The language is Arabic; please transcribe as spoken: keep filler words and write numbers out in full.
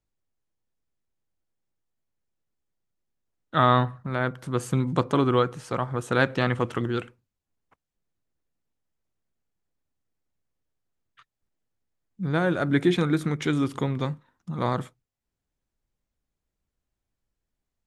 اه لعبت بس بطلوا دلوقتي الصراحة، بس لعبت يعني فترة كبيرة. لا، الابليكيشن اللي اسمه تشيز دوت كوم ده، لو عارف.